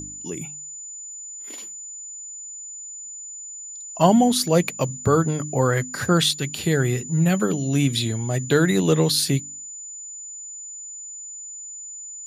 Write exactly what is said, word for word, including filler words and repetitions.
Almost like a burden or a curse to carry, it never leaves you. My dirty little secret.